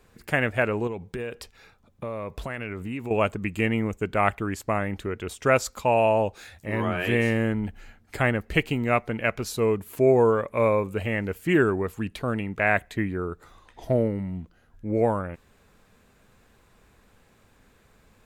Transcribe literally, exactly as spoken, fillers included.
kind of had a little bit uh, Planet of Evil at the beginning with the doctor responding to a distress call, and right. then kind of picking up in episode four of The Hand of Fear with returning back to your home warren.